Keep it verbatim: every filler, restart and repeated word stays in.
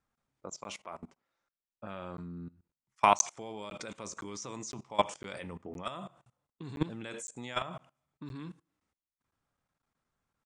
Das war spannend. Ähm, fast forward etwas größeren Support für Enno Bunger mhm. im letzten Jahr. Mhm.